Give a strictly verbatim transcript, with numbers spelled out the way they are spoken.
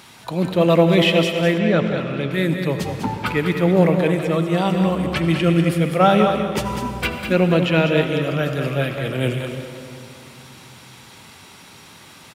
Conto alla rovescia a Strailia per l'evento che Vito Moro organizza ogni anno i primi giorni di febbraio per omaggiare il re del reggae.